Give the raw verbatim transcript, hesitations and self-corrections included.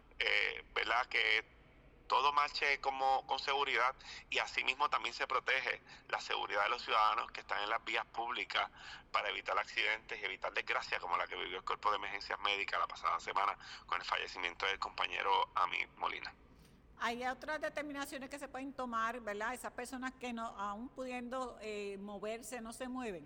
eh, ¿verdad? Que todo marche como con seguridad, y asimismo también se protege la seguridad de los ciudadanos que están en las vías públicas para evitar accidentes y evitar desgracias como la que vivió el Cuerpo de Emergencias Médicas la pasada semana con el fallecimiento del compañero Amir Molina. Hay otras determinaciones que se pueden tomar, ¿verdad? Esas personas que no, aún pudiendo eh, moverse, no se mueven.